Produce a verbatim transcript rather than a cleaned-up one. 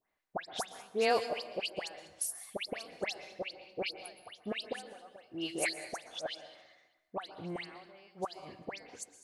You. You. Nowadays,